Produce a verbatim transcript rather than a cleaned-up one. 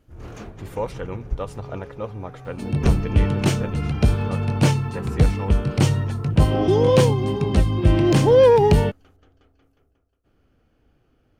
Die Vorstellung, dass nach einer Knochenmarkspende genäht lebendig wird, lässt sie ja schon.